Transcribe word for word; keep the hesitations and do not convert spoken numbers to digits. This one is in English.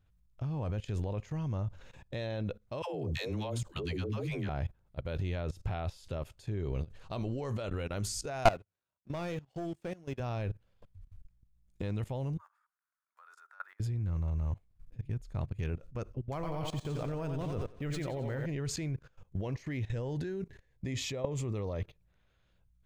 Oh, I bet she has a lot of trauma. And, oh, and walks a really good looking guy. I bet he has past stuff too. And I'm a war veteran. I'm sad. My whole family died. And they're falling in love. But is it that easy? No, no, no. It gets complicated. But why do I watch these shows? I don't know. I love them. You ever seen All American? You ever seen One Tree Hill, dude? These shows where they're like,